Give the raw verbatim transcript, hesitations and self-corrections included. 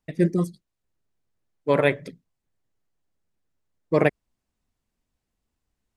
Es entonces, correcto, correcto.